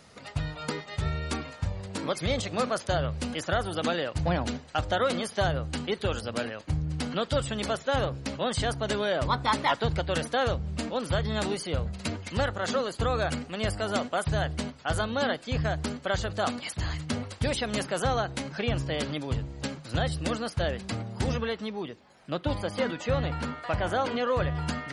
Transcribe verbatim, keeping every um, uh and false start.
Вот сменщик мой поставил и сразу заболел. Понял. А второй не ставил и тоже заболел. Но тот, что не поставил, он сейчас под ИВЛ. Вот так, так. А тот, который ставил, он за день облысел. Мэр прошел и строго мне сказал: поставь. А заммэра тихо прошептал: не ставь. Теща мне сказала: хрен стоять не будет. Значит, нужно ставить. Хуже, блядь, не будет. Но тут сосед ученый показал мне ролик,